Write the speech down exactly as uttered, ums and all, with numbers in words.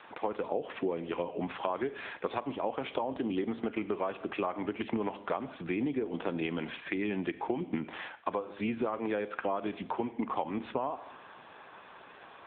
heute auch vor in ihrer Umfrage. Das hat mich auch erstaunt. Im Lebensmittelbereich beklagen wirklich nur noch ganz wenige Unternehmen fehlende Kunden. Aber Sie sagen ja jetzt gerade, die Kunden kommen zwar,